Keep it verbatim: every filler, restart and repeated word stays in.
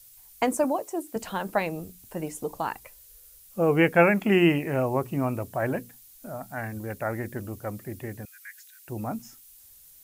And so what does the time frame for this look like? Uh, we are currently uh, working on the pilot uh, and we are targeted to complete it in the next two months.